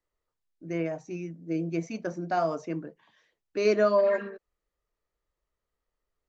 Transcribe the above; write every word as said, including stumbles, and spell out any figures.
de así, de indiecito sentado siempre. Pero